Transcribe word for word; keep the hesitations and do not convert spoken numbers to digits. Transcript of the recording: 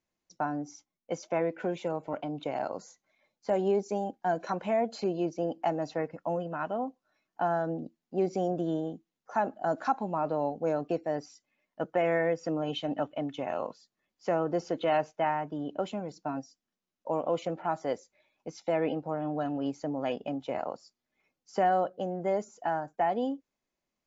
response is very crucial for M J Ls. So using, uh, compared to using atmospheric-only model, um, using the uh, couple model will give us a better simulation of M J Ls. So this suggests that the ocean response or ocean process is very important when we simulate M J Ls. So in this uh, study,